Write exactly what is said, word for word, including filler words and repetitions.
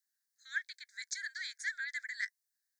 Hall ticket வெச்சிருந்தோம் exam எழுத விடல.